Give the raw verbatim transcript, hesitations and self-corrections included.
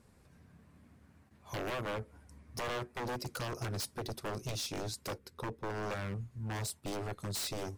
However, there are political and spiritual issues that the couple learn must be reconciled.